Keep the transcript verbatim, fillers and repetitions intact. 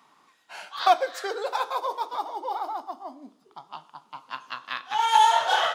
好吃了。